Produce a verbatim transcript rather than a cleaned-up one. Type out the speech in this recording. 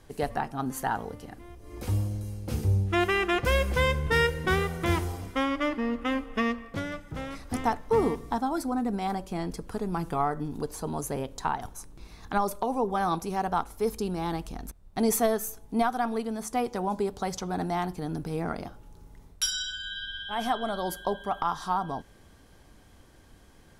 to get back on the saddle again. I thought, ooh, I've always wanted a mannequin to put in my garden with some mosaic tiles. And I was overwhelmed. He had about fifty mannequins. And he says, now that I'm leaving the state, there won't be a place to rent a mannequin in the Bay Area. I had one of those Oprah aha moments.